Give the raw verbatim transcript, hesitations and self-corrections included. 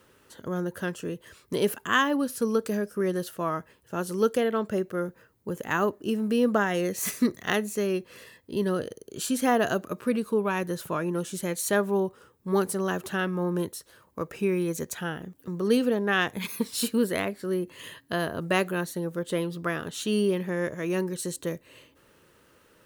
around the country. Now, if I was to look at her career this far, if I was to look at it on paper without even being biased, I'd say, you know, she's had a, a pretty cool ride this far. You know, she's had several once in a lifetime moments or periods of time. And believe it or not, she was actually a, a background singer for James Brown. She and her, her younger sister